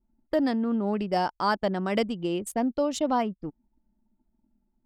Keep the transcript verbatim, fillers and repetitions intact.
ಆತನನ್ನು ನೋಡಿದ ಆತನ ಮಡದಿಗೆ ಸಂತೋಷವಾಯಿತು.